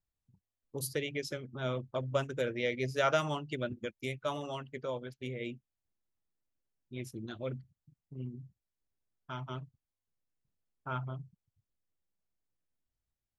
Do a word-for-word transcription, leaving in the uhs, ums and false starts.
उस तरीके से अ, अब बंद कर दिया है कि ज्यादा अमाउंट की बंद करती है, कम अमाउंट की तो ऑब्वियसली है ही। ये सीन है। और हम्म, हाँ हाँ हाँ हाँ